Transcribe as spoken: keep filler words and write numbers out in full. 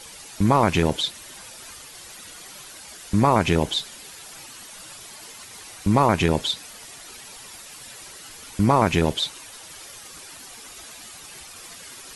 Modules. Modules. Modules. Modules.